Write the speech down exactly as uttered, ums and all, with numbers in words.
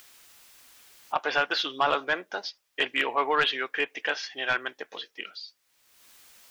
A pesar de sus malas ventas, el videojuego recibió críticas generalmente positivas.